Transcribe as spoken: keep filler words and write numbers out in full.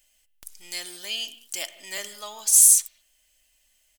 Nelly de Nelos